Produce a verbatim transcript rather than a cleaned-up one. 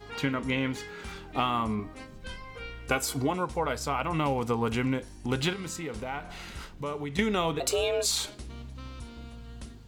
tune-up games. Um, that's one report I saw. I don't know the legitimate legitimacy of that, but we do know that teams